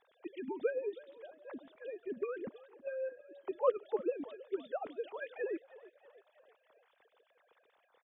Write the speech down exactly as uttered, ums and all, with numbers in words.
C'est quoi le problème?